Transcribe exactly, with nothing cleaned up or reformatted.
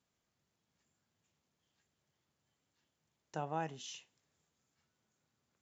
товарищ